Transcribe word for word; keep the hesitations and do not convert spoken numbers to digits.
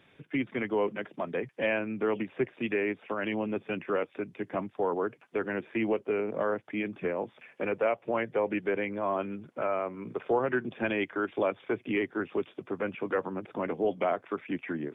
The feed's going to go out next Monday, and there will be sixty days for anyone that's interested to come forward. They're going to see what the R F P entails, and at that point, they'll be bidding on um, the four hundred ten acres less fifty acres, which the provincial government's going to hold back for future use.